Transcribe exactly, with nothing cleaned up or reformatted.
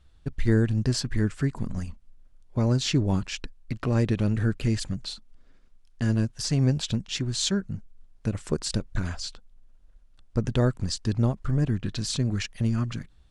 It appeared and disappeared frequently, while as she watched, it glided under her casements, and at the same instant she was certain that a footstep passed. But the darkness did not permit her to distinguish any object.